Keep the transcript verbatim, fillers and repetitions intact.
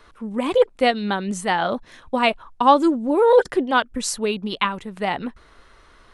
Credit them, mademoiselle. Why, all the world could not persuade me out of them.